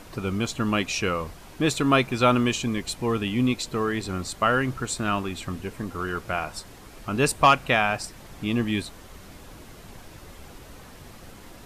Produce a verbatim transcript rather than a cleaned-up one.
to the Mister Mike Show. Mister Mike is on a mission to explore the unique stories of inspiring personalities from different career paths. On this podcast, he interviews